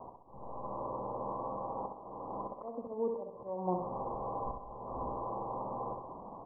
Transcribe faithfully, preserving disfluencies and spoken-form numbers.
Как зовут Артема?